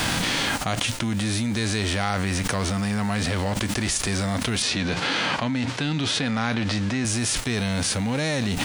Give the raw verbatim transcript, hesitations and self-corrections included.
atitudes indesejáveis e causando ainda mais revolta e tristeza na torcida, aumentando o cenário de desesperança. Morelli,